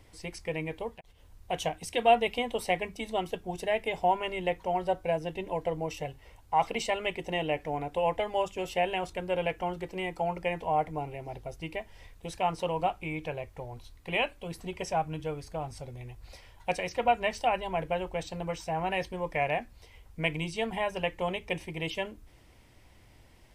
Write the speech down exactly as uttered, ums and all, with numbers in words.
Six करेंगे तो अच्छा। इसके बाद देखें तो सेकंड चीज़ को हमसे पूछ रहा है कि how many electrons are present in outer most shell, आखिरी शेल में कितने इलेक्ट्रॉन है। तो आउटर मोस्ट जो शेल है उसके अंदर इलेक्ट्रॉन्स कितने हैं, काउंट करें तो आठ बन रहे हैं हमारे पास, ठीक है। तो इसका आंसर होगा एट इलेक्ट्रॉन्स। क्लियर। तो इस तरीके से आपने जो इसका आंसर देना है। अच्छा, इसके बाद नेक्स्ट आ जाए हमारे पास जो क्वेश्चन नंबर सेवन है, इसमें वो कह रहा है मैग्नीशियम हैज़ इलेक्ट्रॉनिक कन्फिग्रेशन